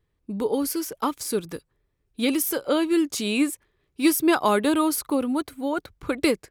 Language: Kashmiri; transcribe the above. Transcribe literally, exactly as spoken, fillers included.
بہٕ اوسُس افسردہ ییٚلہ سُہ أوِل چیز یُس مےٚ آرڈر اوس کوٚرمت ووت پھُٹتھ۔